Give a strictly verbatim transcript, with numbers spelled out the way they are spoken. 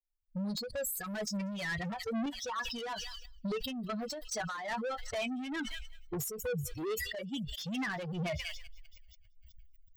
मुझे तो समझ नहीं आ रहा तुमने क्या किया, लेकिन वह जो चबाया हुआ पेन है ना, उसे तो देख कर ही घिन आ रही है।